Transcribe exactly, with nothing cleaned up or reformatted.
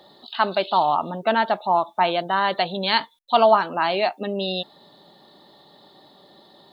ทำไปต่อมันก็น่าจะพอไปกันได้แต่ทีเนี้ยพอระหว่างไลฟ์อ่ะมันมี